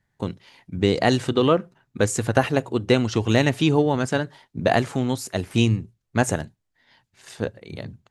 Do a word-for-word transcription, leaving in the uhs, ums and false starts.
بألف دولار، بس فتح لك قدامه شغلانة فيه هو مثلا بألف ونص، ألفين مثلا. ف يعني